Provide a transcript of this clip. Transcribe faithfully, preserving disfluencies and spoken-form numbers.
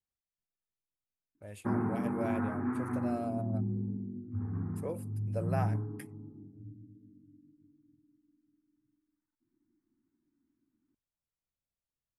ماشي يا عم، واحد واحد يا عم. شفت انا؟ شفت دلعك.